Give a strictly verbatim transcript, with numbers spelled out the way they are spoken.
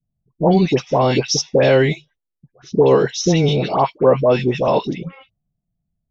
only to find just a fairy floor singing an opera by Vivaldi.